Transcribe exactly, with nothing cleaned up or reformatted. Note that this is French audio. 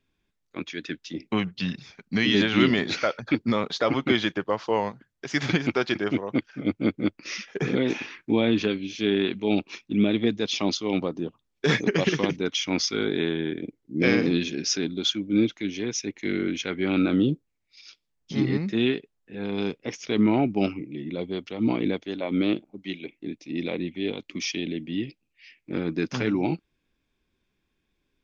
quand tu étais petit? Obi. Oui, j'ai joué, Obi. mais je t'a- non, je t'avoue que j'étais pas fort, hein. Est-ce que toi, toi, tu étais fort? Ouais, ouais, j'avais, j'ai, bon, il m'arrivait d'être chanceux, on va dire. Euh, Parfois d'être chanceux et, Hein? mais je- c'est le souvenir que j'ai, c'est que j'avais un ami qui Mhm. était euh, extrêmement bon. Il il avait vraiment, il avait la main habile. Il était, il arrivait à toucher les billes euh, de très Mhm. loin.